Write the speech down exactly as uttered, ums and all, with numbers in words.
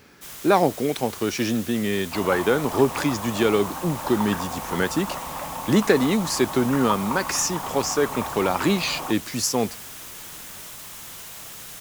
La rencontre entre Xi Jinping et Joe Biden, reprise du dialogue ou comédie diplomatique. L'Italie, où s'est tenu un maxi-procès contre la riche et puissante